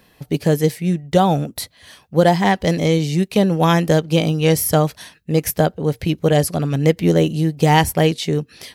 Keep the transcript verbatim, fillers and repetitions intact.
Because if you don't, what'll happen is you can wind up getting yourself mixed up with people that's going to manipulate you, gaslight you,